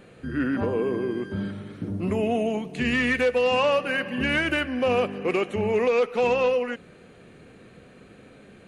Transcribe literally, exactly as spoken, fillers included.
Nous qui des bras, des pieds, des mains, de tout le corps.